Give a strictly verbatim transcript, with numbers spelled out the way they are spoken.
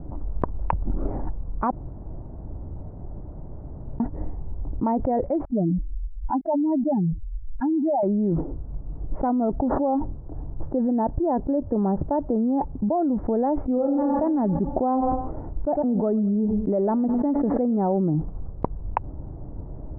Michael Essien, Asamoah Gyan, Andre Ayew, Samuel Kuffour, Stephen Appiah kple Thomas Partey nye bɔluƒola siwo na Ghana dukɔa ƒe ŋgɔyiyi le lãmesẽ fefenyawo me.